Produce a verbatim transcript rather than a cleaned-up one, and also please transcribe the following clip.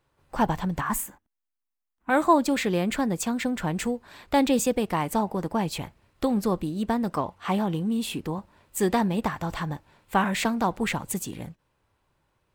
快把他们打死！”而后就是连串的枪声传出，但这些被改造过的怪犬动作比一般的狗还要灵敏许多，子弹没打到他们，反而伤到不少自己人。